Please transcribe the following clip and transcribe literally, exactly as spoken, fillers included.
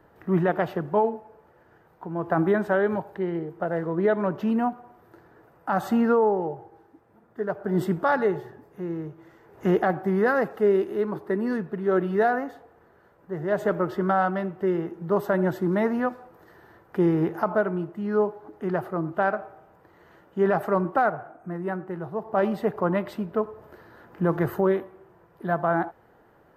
Luis Lacalle Pou, como también sabemos que para el gobierno chino ha sido de las principales eh, eh, actividades que hemos tenido y prioridades desde hace aproximadamente dos años y medio, que ha permitido el afrontar y el afrontar mediante los dos países con éxito lo que fue la pandemia.